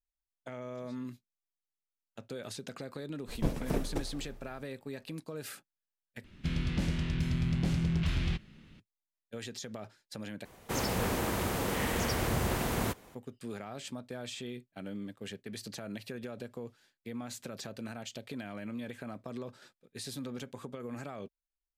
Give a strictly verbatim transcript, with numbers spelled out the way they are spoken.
Um, a to je asi takhle jako jednoduchý. Jenom si myslím, že právě jako jakýmkoliv... Jak... Jo, že třeba samozřejmě tak... Pokud tu hráš, Matyáši, já nevím, jako, že ty bys to třeba nechtěl dělat jako Game Master, třeba ten hráč taky ne, ale jenom mě rychle napadlo, jestli jsem to dobře pochopil, jak on hrál